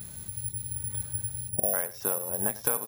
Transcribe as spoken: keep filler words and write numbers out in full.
Alright, so uh, next up